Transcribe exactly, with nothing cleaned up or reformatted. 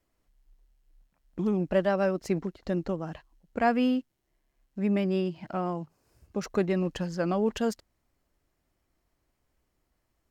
predávajúci buď ten tovar opraví, vymení poškodenú časť za novú časť,